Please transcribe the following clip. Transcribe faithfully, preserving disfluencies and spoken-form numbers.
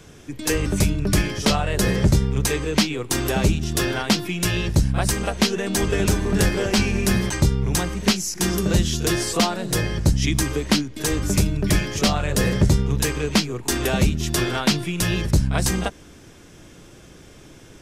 Te țin picioarele, nu te grăbi, oricum de aici până la infinit. Mai sunt atât de multe lucruri de trăit. Nu mai fi trist când zâmbește soarele și du-te cât te țin picioarele. Nu te grăbi, oricum de aici până la infinit. Mai sunt